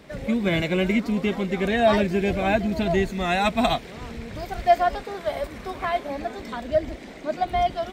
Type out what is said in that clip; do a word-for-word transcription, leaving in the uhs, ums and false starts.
क्यों बहन कलंडी की चूतिया पंती करे, अलग जगह पे आया, दूसरा देश में आया। आपा दूसरा देश आता तो तू खाए थे ना, तो हार गया। मतलब मैं करूँ